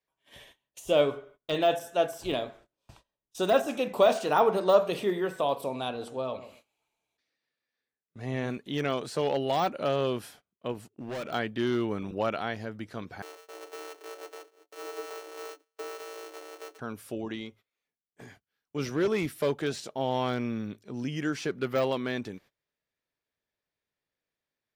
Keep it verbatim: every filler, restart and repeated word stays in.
So, and that's, that's, you know, so that's a good question. I would love to hear your thoughts on that as well. Man, you know, so a lot of, of what I do and what I have become passionate turned forty was really focused on leadership development and